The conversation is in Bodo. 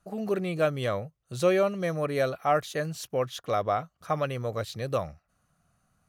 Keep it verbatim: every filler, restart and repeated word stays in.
खुंगुरनि गामियाव जयन मेमरियेल आर्टस एन्ड स्पर्टस क्लाबआ खामानि मावगासिनो दं।